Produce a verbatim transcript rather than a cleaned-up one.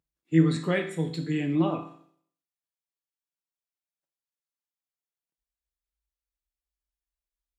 He was grateful to be in love.